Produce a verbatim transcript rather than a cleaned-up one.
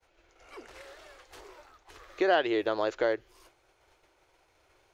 Get out of here, dumb lifeguard.